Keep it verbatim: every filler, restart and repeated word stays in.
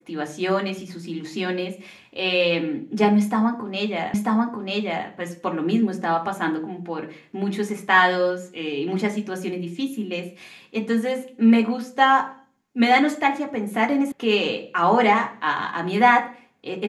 motivaciones y sus ilusiones, eh, ya no estaban con ella, estaban con ella, pues por lo mismo estaba pasando como por muchos estados y eh, muchas situaciones difíciles. Entonces me gusta, me da nostalgia pensar en eso, que ahora, a, a mi edad, eh,